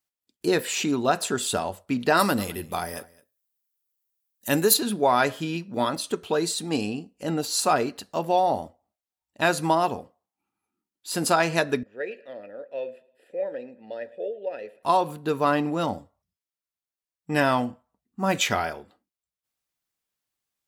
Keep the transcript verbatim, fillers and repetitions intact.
if she lets herself be dominated by it. And this is why he wants to place me in the sight of all, as model, since I had the great honor of forming my whole life of divine will. Now, my child,